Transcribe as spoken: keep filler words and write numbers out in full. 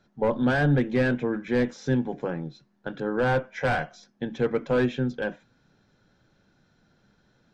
But man began to reject simple things, and to write tracts, interpretations, and